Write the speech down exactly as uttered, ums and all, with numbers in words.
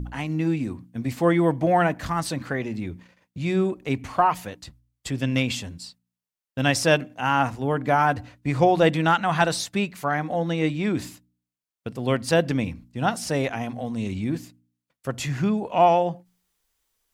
I knew you, and before you were born, I consecrated you, you a prophet to the nations. Then I said, Ah, Lord God, behold, I do not know how to speak, for I am only a youth. But the Lord said to me, Do not say I am only a youth, for to who all